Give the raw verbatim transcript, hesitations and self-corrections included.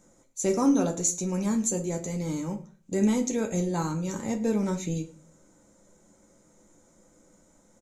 Secondo la testimonianza di Ateneo, Demetrio e Lamia ebbero una figlia.